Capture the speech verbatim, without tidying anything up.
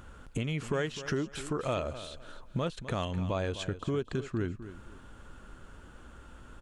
Any fresh troops for us must come by a circuitous route.